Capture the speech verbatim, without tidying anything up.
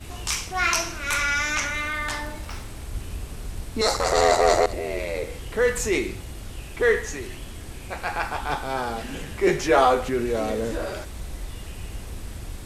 Yeah. Curtsy. Curtsy. Good job, Juliana.